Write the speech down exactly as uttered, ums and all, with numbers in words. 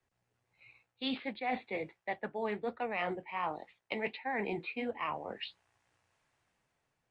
He suggested that the boy look around the palace and return in two hours.